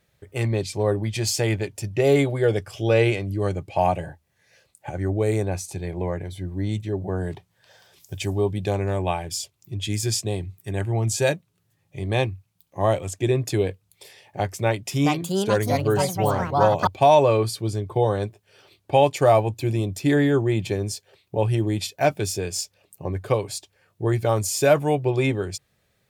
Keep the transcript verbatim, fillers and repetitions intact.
image, Lord. We just say that today we are the clay and you are the potter. Have your way in us today, Lord, as we read your word, that your will be done in our lives. In Jesus' name. And everyone said, amen. All right, let's get into it. Acts nineteen, nineteen starting in verse one. While Apollos was in Corinth, Paul traveled through the interior regions while he reached Ephesus on the coast, where he found several believers.